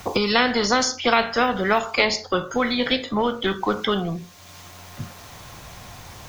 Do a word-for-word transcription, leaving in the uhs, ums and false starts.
est l'un des inspirateurs de l'Orchestre Polyrythmo de Cotonou.